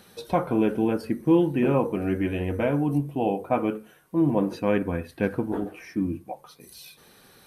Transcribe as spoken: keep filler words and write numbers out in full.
stuck a little as he pulled the open, revealing a bare wooden floor covered on one side by a stack of old shoe boxes.